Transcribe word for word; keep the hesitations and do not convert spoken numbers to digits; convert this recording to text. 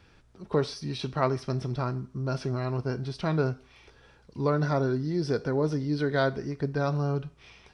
Of course, you should probably spend some time messing around with it and just trying to learn how to use it. There was a user guide that you could download